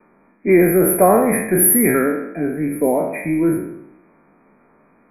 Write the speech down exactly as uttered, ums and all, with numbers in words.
He is astonished to see her, as he thought she was